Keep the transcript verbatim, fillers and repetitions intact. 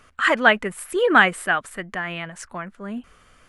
I'd like to see myself, said Diana scornfully.